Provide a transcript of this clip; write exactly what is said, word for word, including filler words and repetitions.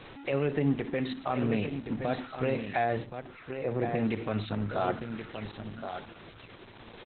everything depends on me, but pray as everything depends on God.